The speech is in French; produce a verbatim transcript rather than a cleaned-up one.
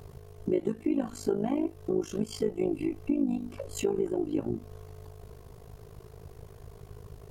Mais depuis leur sommet, on jouissait d'une vue unique sur les environs.